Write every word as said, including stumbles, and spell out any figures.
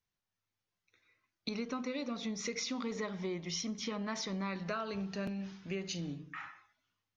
Il est enterré dans une section réservée du cimetière national d'Arlington, Virginie.